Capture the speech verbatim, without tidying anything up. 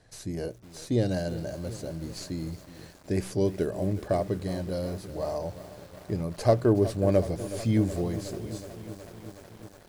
C N N and M S N B C, they float their own propaganda as well. You know, Tucker was one of a few voices.